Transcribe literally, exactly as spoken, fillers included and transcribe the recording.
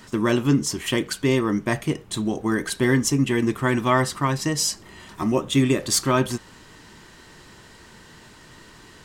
the relevance of Shakespeare and Beckett to what we're experiencing during the coronavirus crisis, and what Juliet describes as